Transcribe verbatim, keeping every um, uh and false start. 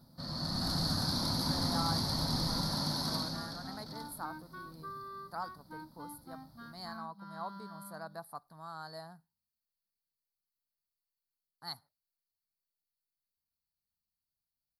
Non hai mai pensato di... Tra l'altro per i costi, a me no, come hobby non sarebbe affatto male. Eh,